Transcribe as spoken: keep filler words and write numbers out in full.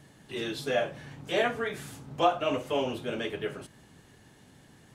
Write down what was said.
is that every button on the phone is going to make a difference.